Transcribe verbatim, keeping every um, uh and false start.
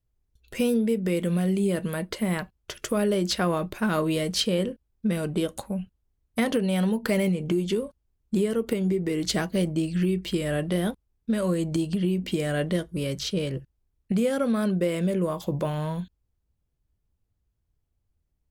Piny bebedo maliet matek tutwale i cawa apar wiye acel me odiko. Ento niang mukene ni ducu lyero piny bebedo cake i digri pyera adek me o i digri pyera adek wiye acel. Lyero man ber me lwoko bongo.